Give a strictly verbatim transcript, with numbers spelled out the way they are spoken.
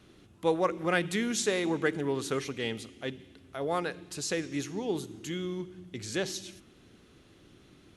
But what, when I do say we're breaking the rules of social games, I, I want to say that these rules do exist